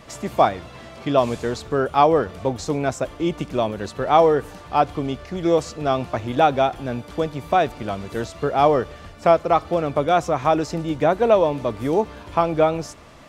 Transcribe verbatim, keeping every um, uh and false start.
sixty-five kilometers per hour. Bagsong nasa eighty kilometers per hour at kumikilos ng pahilaga ng twenty-five kilometers per hour. Sa trakpo ng Pag-asa, halos hindi gagalaw ang bagyo hanggang